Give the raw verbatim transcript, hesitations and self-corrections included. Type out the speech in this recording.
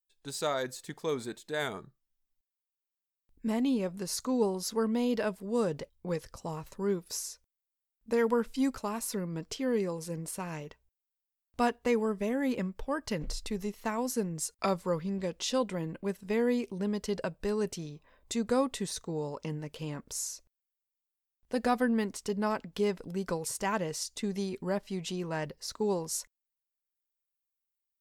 decides to close it down. Many of the schools were made of wood with cloth roofs. There were few classroom materials inside, but they were very important to the thousands of Rohingya children with very limited ability to go to school in the camps. The government did not give legal status to the refugee-led schools.